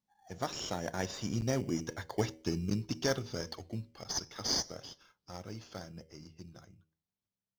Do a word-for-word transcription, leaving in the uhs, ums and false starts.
Efallai aeth hi i newid ac wedyn mynd i gerdded o gwmpas y castell ar ei phen ei hunain.